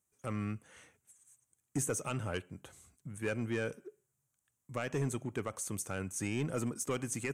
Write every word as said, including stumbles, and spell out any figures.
Ähm, ist das anhaltend? Werden wir weiterhin so gute Wachstumszahlen sehen? Also es deutet sich jetzt